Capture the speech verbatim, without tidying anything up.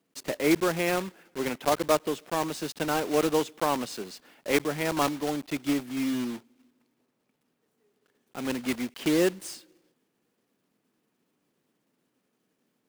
to Abraham. We're going to talk about those promises tonight. What are those promises? Abraham, I'm going to give you, I'm going to give you kids.